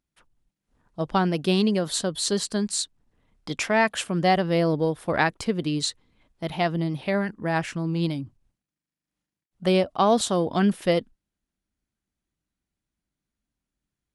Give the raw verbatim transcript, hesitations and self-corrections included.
upon the gaining of subsistence detracts from that available for activities that have an inherent rational meaning. They are also unfit